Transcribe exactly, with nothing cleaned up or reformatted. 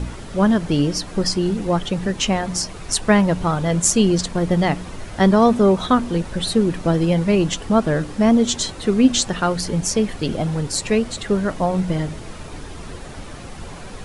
One of these, Pussy, watching her chance, sprang upon and seized by the neck, and although hotly pursued by the enraged mother, managed to reach the house in safety and went straight to her own bed.